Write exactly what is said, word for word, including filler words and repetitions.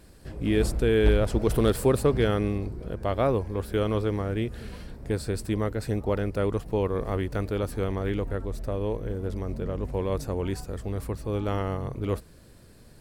Y este ha supuesto un esfuerzo que han pagado los ciudadanos de Madrid, que se estima casi en cuarenta euros por habitante de la ciudad de Madrid, lo que ha costado eh, desmantelar los poblados chabolistas. Un esfuerzo de, la, de los